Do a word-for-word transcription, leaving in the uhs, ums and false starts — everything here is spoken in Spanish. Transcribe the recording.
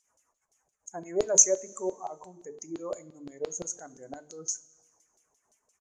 A nivel asiático ha competido en numerosos campeonatos.